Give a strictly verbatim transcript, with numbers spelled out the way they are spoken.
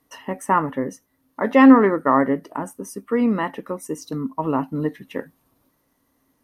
hexameters are generally regarded as the supreme metrical system of Latin literature.